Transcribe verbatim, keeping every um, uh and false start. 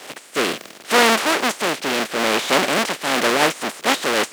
C. For important safety information and to find a licensed specialist,